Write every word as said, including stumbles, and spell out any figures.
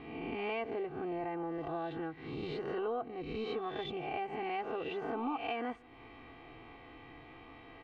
Ne telefonirajmo med vožnjo in še celo ne pišemo kakšnih es em esov, že samo ena